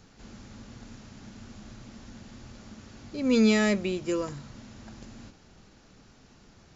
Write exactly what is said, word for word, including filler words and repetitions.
и меня обидела